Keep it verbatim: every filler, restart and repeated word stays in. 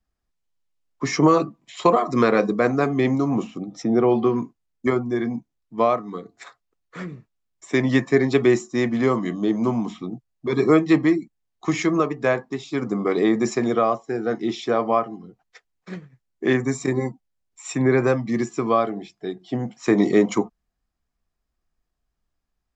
Kuşuma sorardım herhalde. Benden memnun musun? Sinir olduğum yönlerin var mı? Seni yeterince besleyebiliyor muyum? Memnun musun? Böyle önce bir kuşumla bir dertleşirdim. Böyle evde seni rahatsız eden eşya var mı? Evde seni sinir eden birisi var mı işte? Kim seni en çok